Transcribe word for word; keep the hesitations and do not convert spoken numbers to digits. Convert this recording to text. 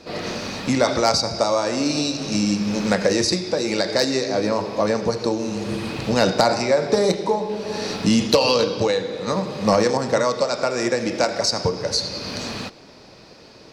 Y la plaza estaba ahí, y una callecita, y en la calle habíamos, habían puesto un, un altar gigantesco, y todo el pueblo, ¿no? Nos habíamos encargado toda la tarde de ir a invitar casa por casa.